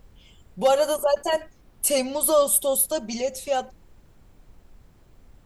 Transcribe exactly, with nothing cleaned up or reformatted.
Bu arada zaten Temmuz Ağustos'ta bilet fiyat